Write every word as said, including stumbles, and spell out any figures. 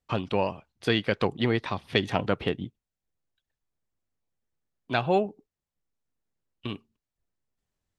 很多这一个豆，因为它非常的便宜。然后，嗯。